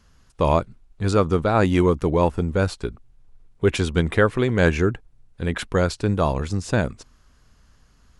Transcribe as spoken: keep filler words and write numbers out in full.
Thought is of the value of the wealth invested, which has been carefully measured and expressed in dollars and cents.